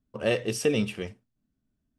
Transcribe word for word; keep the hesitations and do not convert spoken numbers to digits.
É excelente, velho.